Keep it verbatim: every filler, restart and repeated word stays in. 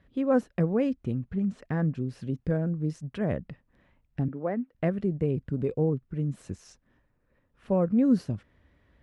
He was awaiting Prince Andrew's return with dread, and went every day to the old prince's for news of him.